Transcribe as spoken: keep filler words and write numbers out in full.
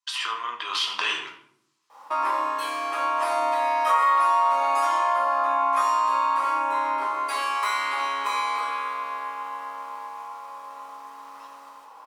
Opsiyonun diyorsun değil mi?